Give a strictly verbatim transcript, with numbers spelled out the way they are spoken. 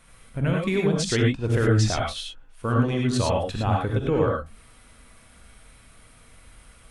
Pinocchio went straight to the fairy's house, firmly resolved to knock at the door.